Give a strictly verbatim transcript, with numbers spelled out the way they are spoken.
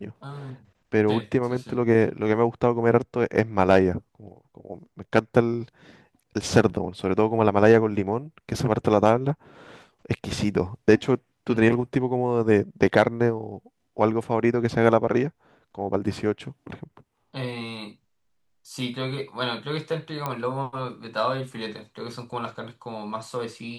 Ah, Pero sí, sí, últimamente sí. lo que, lo que me ha gustado comer harto es, es malaya. Como, como me encanta el, el cerdo, bueno, sobre todo como la malaya con limón, que se parte la tabla, exquisito. De hecho, ¿tú tenías algún tipo como de, de carne o, o algo favorito que se haga a la parrilla? Como para el dieciocho, por ejemplo. Eh, sí, creo que, bueno, creo que está entre como el lomo vetado y el filete. Creo que son como las carnes como más suavecitas